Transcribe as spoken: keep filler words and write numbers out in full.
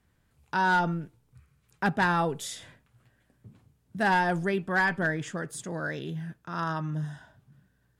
um, about the Ray Bradbury short story, um,